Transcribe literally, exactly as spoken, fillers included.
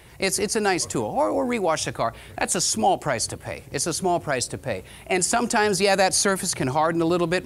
It's, it's a nice tool. Or, or rewash the car. That's a small price to pay. It's a small price to pay. And sometimes, yeah, that surface can harden a little bit.